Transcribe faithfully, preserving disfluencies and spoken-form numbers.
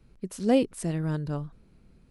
"It's late," said Arundel.